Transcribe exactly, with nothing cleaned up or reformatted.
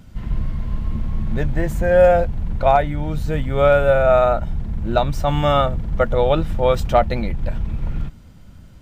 With this uh, car use your uh, lump sum uh, petrol for starting it.